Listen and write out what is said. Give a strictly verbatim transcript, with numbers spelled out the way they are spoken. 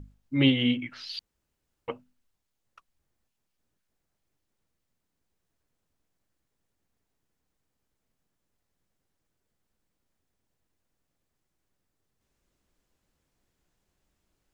mi